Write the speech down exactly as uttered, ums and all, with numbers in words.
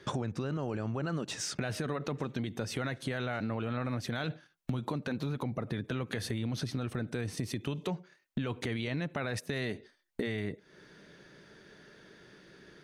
Juventud de Nuevo León. Buenas noches. Gracias, Roberto, por tu invitación aquí a la Nuevo León Hora Nacional. Muy contentos de compartirte lo que seguimos haciendo al frente de este instituto, lo que viene para este... Eh,